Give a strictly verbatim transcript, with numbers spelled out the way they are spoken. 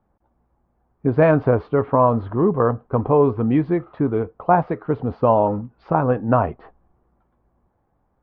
His ancestor, Franz Gruber, composed the music to the classic Christmas song, Silent Night.